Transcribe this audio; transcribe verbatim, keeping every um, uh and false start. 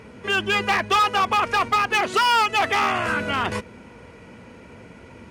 Medida toda, bota pra descer, negada!